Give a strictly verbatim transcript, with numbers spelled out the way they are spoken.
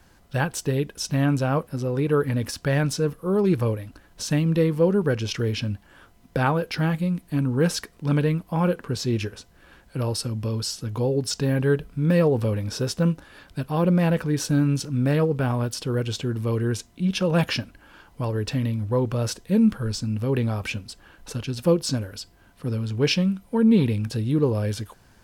That state stands out as a leader in expansive early voting, same-day voter registration, ballot tracking, and risk-limiting audit procedures. It also boasts the gold standard mail voting system that automatically sends mail ballots to registered voters each election, while retaining robust in-person voting options, such as vote centers, for those wishing or needing to utilize